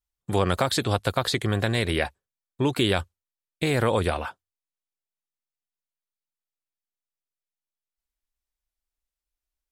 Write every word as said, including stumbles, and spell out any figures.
Vuonna kaksituhattakaksikymmentäneljä lukija Eero Ojala.